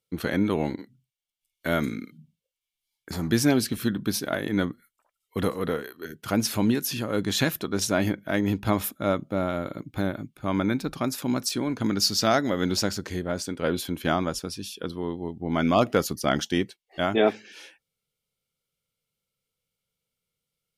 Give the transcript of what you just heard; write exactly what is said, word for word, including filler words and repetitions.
und Veränderung. Ähm, so ein bisschen habe ich das Gefühl, du bist in einer, oder, oder transformiert sich euer Geschäft, oder ist es eigentlich, eigentlich eine per, per, permanente Transformation? Kann man das so sagen? Weil wenn du sagst, okay, weißt du, in drei bis fünf Jahren, weißt du, was ich, also wo, wo, wo mein Markt da sozusagen steht, ja. ja.